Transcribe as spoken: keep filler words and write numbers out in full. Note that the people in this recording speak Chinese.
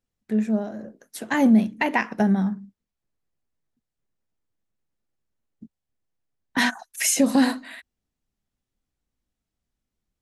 比如说就爱美、爱打扮吗？不喜欢。